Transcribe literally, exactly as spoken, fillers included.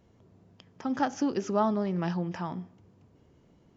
Tonkatsu is well known in my hometown